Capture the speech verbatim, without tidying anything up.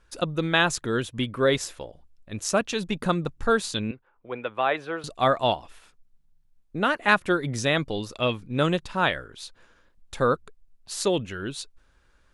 of the maskers be graceful, and such as become the person when the visors are off. Not after examples of known attires, Turk, soldiers,